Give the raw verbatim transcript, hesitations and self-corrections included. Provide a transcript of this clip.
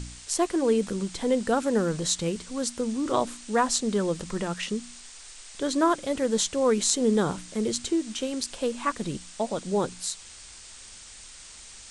Secondly, the lieutenant governor of the state, who is the Rudolph Rassendyll of the production, does not enter the story soon enough and is too James K. Hackety all at once.